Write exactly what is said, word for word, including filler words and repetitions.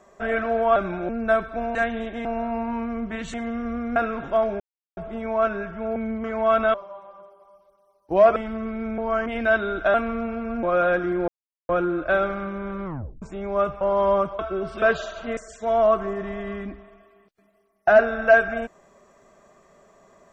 وَأَمْنَكُمْ شَيْءٍ بِشِمَّ الْخَوْفِ وَالْجُوعِ وَنَقْصٍ وَمِن الْأَمْوَالِ وَالْأَنفُسِ وَالثَّمَرَاتِ وَبَشِّرِ الصَّابِرِينَ الَّذِينَ